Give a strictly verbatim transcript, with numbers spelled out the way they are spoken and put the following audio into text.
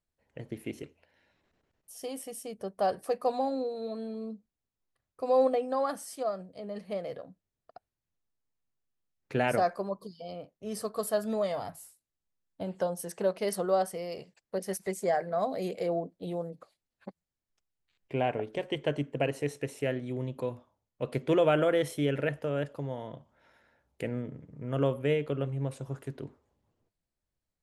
Es difícil. Sí, sí, sí, total. Fue como un, como una innovación en el género. O sea, Claro, como que hizo cosas nuevas. Entonces creo que eso lo hace pues especial, ¿no? Y, e un- y único. claro. ¿Y qué artista a ti te parece especial y único? O que tú lo valores y el resto es como que n- no lo ve con los mismos ojos que tú.